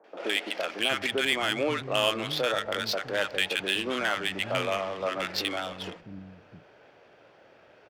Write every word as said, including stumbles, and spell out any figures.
Echitabil. Ne-a fi dorit mai mult la atmosfera care s-a creat aici, deci nu ne-am ridicat la, la înălțimea